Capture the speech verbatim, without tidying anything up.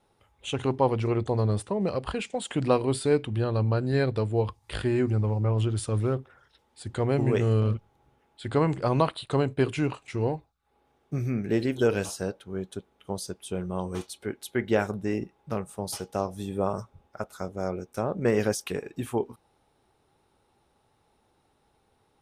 Chaque repas va durer le temps d'un instant, mais après, je pense que de la recette ou bien la manière d'avoir créé ou bien d'avoir mélangé les saveurs, c'est quand même une, Oui. euh, c'est quand même un art qui quand même perdure, tu vois. Mhm. Les livres de recettes, oui, tout conceptuellement, oui. Tu peux, tu peux garder, dans le fond, cet art vivant à travers le temps, mais il reste que, il faut